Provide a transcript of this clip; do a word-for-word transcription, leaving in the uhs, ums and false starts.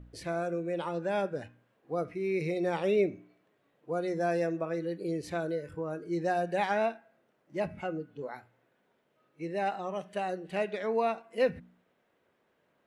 الإنسان من عذابه وفيه نعيم. ولذا ينبغي للإنسان إخوان إذا دعا يفهم الدعاء. إذا أردت أن تدعو افهم